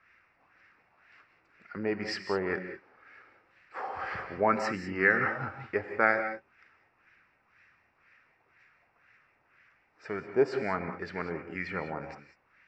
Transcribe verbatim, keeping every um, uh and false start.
I maybe spray it once a year, if that. So this one is one of the easier ones